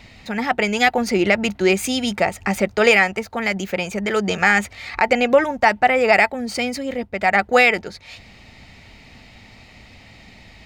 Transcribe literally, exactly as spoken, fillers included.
Las personas aprenden a conseguir las virtudes cívicas, a ser tolerantes con las diferencias de los demás, a tener voluntad para llegar a consensos y respetar acuerdos.